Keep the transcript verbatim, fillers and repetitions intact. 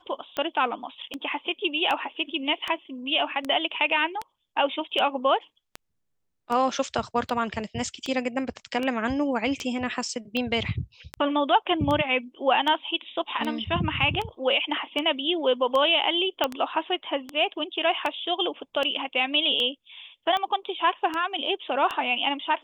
وأثرت على مصر؟ انت حسيتي بيه او حسيتي بناس حست بيه او حد قالك حاجة عنه او شفتي اخبار؟ اه شفت اخبار طبعا، كانت ناس كتيرة جدا بتتكلم عنه، وعيلتي هنا حست بيه امبارح. فالموضوع كان مرعب، وانا صحيت الصبح انا مش مم. فاهمة حاجة، واحنا حسينا بيه، وبابايا قال لي طب لو حصلت هزات وانت رايحة الشغل وفي الطريق هتعملي ايه؟ فانا ما كنتش عارفة هعمل ايه بصراحة، يعني انا مش عارفة